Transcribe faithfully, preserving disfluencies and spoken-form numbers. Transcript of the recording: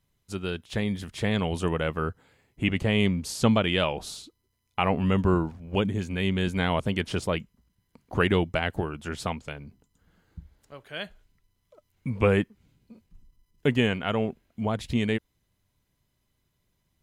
of the change of channels or whatever, he became somebody else. I don't remember what his name is now. I think it's just like Grado backwards or something. Okay. But again, I don't watch T N A.